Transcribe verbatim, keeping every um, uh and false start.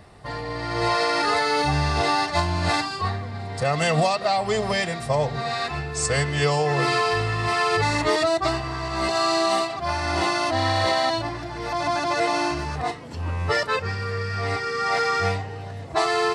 Tell me, what are we waiting for, senor?